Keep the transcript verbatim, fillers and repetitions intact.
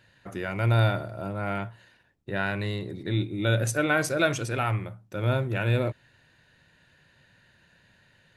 يعني انا انا يعني ال- ال- الاسئله اللي انا عايز اسالها مش اسئله عامه، تمام يعني.